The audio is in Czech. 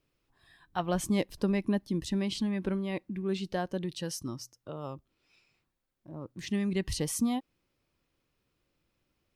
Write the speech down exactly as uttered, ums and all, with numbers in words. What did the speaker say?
A vlastně v tom, jak nad tím přemýšlím, je pro mě důležitá ta dočasnost. Uh, uh, už nevím, kde přesně.